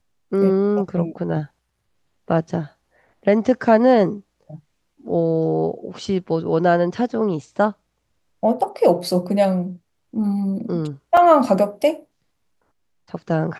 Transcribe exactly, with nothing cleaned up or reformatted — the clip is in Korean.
음, 음, 그렇구나. 맞아. 렌트카는 뭐 혹시 뭐 원하는 차종이 있어? 어, 딱히 없어. 그냥, 음, 응, 적당한 가격대? 적당한